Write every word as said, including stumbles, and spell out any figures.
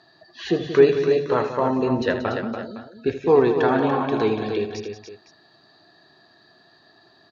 She briefly performed in Japan before returning to the United States.